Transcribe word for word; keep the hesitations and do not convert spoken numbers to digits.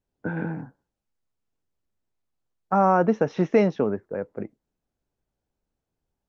ああ、でした。四川省ですか、やっぱり。